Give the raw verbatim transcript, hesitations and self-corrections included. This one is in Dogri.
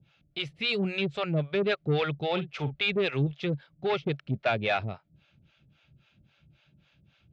इसी उन्नीस सौ नब्बे दे कोल कोल छुट्टी दे रूप च घोशित कीता गेआ हा।